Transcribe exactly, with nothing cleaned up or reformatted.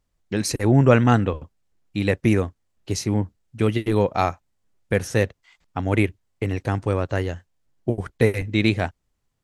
el segundo al mando y le pido que si u- yo llego a perder, a morir en el campo de batalla, usted dirija